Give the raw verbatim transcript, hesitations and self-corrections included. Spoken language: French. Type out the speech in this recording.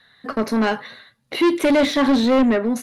Quand on a pu télécharger, mais bon,